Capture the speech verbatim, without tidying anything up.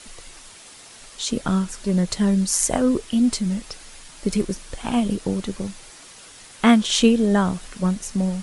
she asked in a tone so intimate that it was barely audible, and she laughed once more.